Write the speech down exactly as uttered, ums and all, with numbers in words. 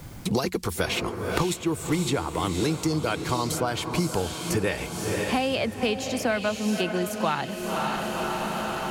Like a professional. Post your free job on linkedin.com slash people today. Hey, it's Paige DeSorbo from Giggly Squad.